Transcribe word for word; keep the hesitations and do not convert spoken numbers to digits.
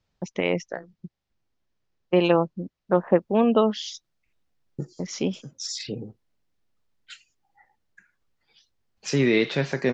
Este, esta, de los, los segundos, así. Sí, sí, de hecho esa que